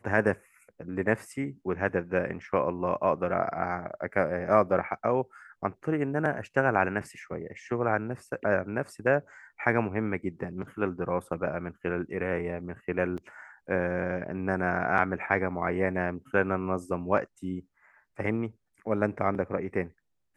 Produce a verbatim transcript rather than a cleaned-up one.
هدف لنفسي، والهدف ده ان شاء الله اقدر أ- أك- اقدر احققه عن طريق ان انا اشتغل على نفسي شويه. الشغل على النفس على النفس ده حاجه مهمه جدا، من خلال دراسه بقى، من خلال قرايه، من خلال آه ان انا اعمل حاجه معينه، من خلال ان انا انظم وقتي. فاهمني؟ ولا انت عندك رأي تاني؟